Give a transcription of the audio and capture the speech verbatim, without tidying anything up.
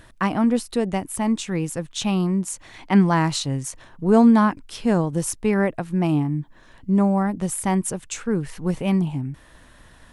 I understood that centuries of chains and lashes will not kill the spirit of man, nor the sense of truth within him.